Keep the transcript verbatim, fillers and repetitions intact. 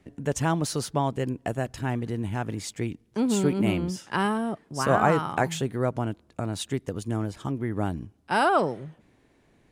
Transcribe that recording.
The town was so small, it didn't at that time, it didn't have any street mm-hmm, street mm-hmm. names. Oh, wow. So I actually grew up on a on a street that was known as Hungry Run. Oh.